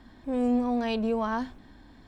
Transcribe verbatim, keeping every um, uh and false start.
มึงเอาไงดีวะ